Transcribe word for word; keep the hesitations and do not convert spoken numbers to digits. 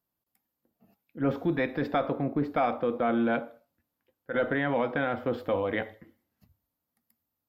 Lo scudetto è stato conquistato dal per la prima volta nella sua storia.